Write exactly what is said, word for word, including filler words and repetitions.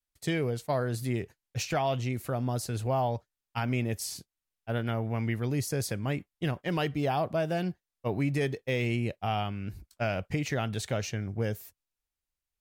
too, as far as the astrology from us as well. I mean, it's, I don't know when we release this, it might, you know, it might be out by then, but we did a, um, a Patreon discussion with